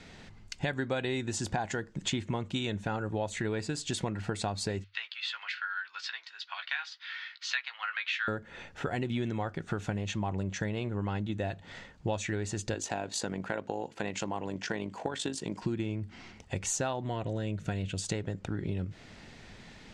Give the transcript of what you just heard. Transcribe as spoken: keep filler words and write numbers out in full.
Hey everybody, this is Patrick, the Chief Monkey and founder of Wall Street Oasis. Just wanted to first off say thank you so much for listening to this podcast. Second, want to make sure for any of you in the market for financial modeling training, remind you that Wall Street Oasis does have some incredible financial modeling training courses, including Excel modeling, financial statement through, you know,